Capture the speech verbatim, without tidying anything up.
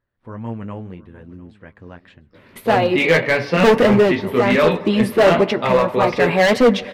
For a moment only did I lose recollection. Site, both in the sense of these, uh, which reflect our heritage,